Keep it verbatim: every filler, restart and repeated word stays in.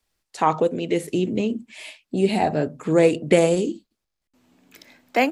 talk with me this evening. You have a great day.